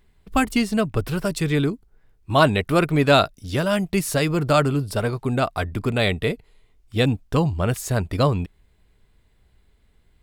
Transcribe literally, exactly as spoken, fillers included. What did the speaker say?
ఏర్పాటు చేసిన భద్రతా చర్యలు మా నెట్వర్క్ మీద ఎలాంటి సైబర్ దాడులు జరగకుండా అడ్డుకున్నాయంటే ఎంతో మనశ్శాంతిగా ఉంది.